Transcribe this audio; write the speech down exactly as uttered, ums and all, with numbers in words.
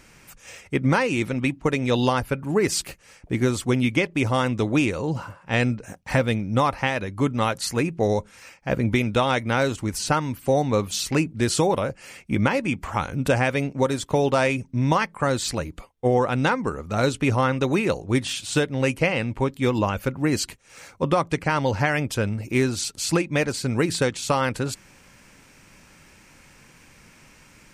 It may even be putting your life at risk, because when you get behind the wheel and having not had a good night's sleep or having been diagnosed with some form of sleep disorder, you may be prone to having what is called a microsleep, or a number of those behind the wheel, which certainly can put your life at risk. Well, Doctor Carmel Harrington is sleep medicine research scientist